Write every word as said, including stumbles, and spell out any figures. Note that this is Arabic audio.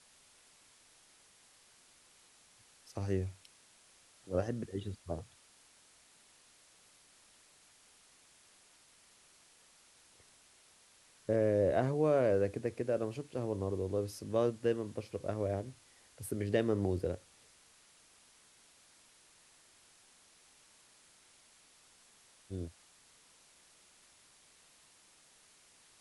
صحيح. انا بحب العيش الصراحه. آه، قهوه ده كده كده، انا ما شربتش قهوه النهارده والله، بس بقعد دايما بشرب قهوه يعني. بس مش دايما موزه، لا. مم.